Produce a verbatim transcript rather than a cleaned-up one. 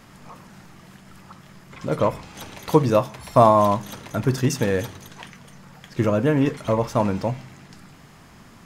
D'accord. Trop bizarre. Enfin, un peu triste, mais... Parce que j'aurais bien aimé avoir ça en même temps.